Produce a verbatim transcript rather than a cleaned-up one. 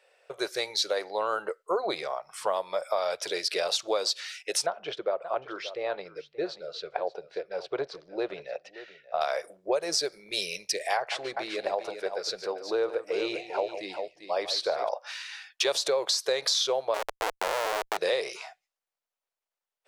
of the things that I learned early on from uh, today's guest was it's not just about understanding the business of health and fitness, but it's living it. Uh, what does it mean to actually be in health and fitness and to live a healthy lifestyle? Jeff Stokes, thanks so much today.